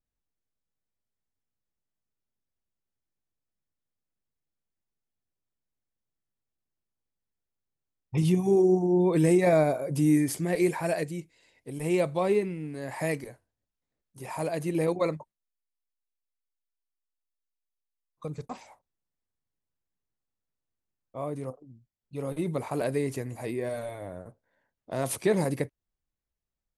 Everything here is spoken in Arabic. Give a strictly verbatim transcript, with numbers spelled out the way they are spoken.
ايوه، اللي هي دي اسمها ايه الحلقة دي؟ اللي هي باين حاجة. دي الحلقة دي اللي هو لما كنت صح. اه دي رهيبة. دي رهيبة الحلقة ديت يعني الحقيقة. انا فاكرها دي كانت